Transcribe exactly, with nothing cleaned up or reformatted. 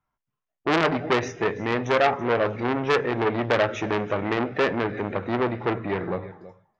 Una di queste, Megera, lo raggiunge e lo libera accidentalmente nel tentativo di colpirlo.